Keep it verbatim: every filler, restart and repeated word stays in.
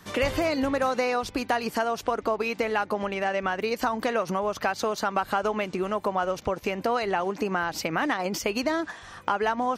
Crece el número de hospitalizados por COVID en la Comunidad de Madrid, aunque los nuevos casos han bajado un veintiuno coma dos por ciento en la última semana. Enseguida hablamos